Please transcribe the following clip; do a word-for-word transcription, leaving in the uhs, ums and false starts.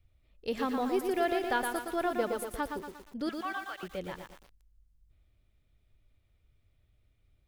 ଏହା ମହୀଶୂରରେ ଦାସତ୍ୱର ବ୍ୟବସ୍ଥାକୁ ଦୁର୍ବଳ କରିଦେଲା ।